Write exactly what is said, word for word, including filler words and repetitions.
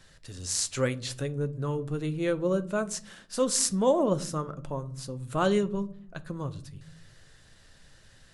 'Tis a strange thing that nobody here will advance so small a sum upon so valuable a commodity.